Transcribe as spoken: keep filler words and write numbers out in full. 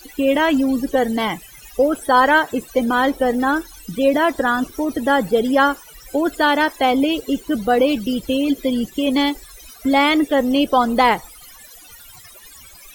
केह्ड़ा यूज करना ऐ, ओह् सारा इस्तेमाल करना। जेह्ड़ा ट्रांसपोर्ट दा जरिया ओह् सारा पैह्ले इक बड़े डिटेल तरीके नै प्लैन करने पौंदा ऐ।